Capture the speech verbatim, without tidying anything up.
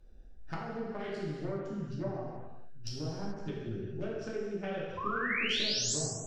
Housing prices were to drop drastically. Let's say we had a twenty percent drop.